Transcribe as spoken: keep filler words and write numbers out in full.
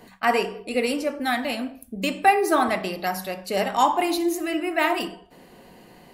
అదే ఇక్కడ ఏం చెప్తున్నా అంటే depends on the data structure operations will be vary.